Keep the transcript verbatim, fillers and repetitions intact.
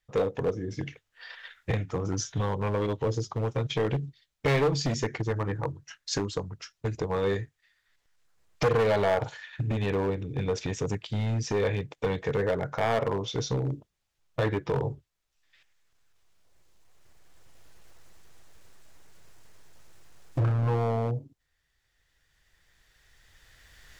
por así decirlo. Entonces no, no lo veo cosas como tan chévere, pero sí sé que se maneja mucho, se usa mucho el tema de, de regalar dinero en, en las fiestas de quince, hay gente también que regala carros, eso hay de todo. No,